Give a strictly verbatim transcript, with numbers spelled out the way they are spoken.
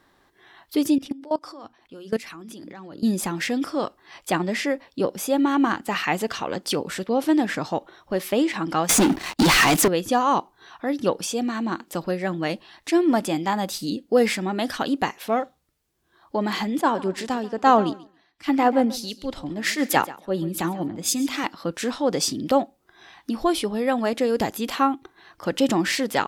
最近听播客有一个场景让我印象深刻，讲的是有些妈妈在孩子考了九十多分的时候会非常高兴，以孩子为骄傲，而有些妈妈则会认为这么简单的题为什么没考一百分？我们很早就知道一个道理，看待问题不同的视角会影响我们的心态和之后的行动。你或许会认为这有点鸡汤，可这种视角